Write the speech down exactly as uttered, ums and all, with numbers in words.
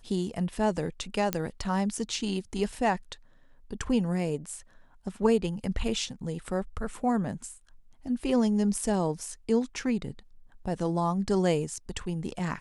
He and Feather together at times achieved the effect, between raids, of waiting impatiently for a performance, and feeling themselves ill-treated by the long delays between the acts.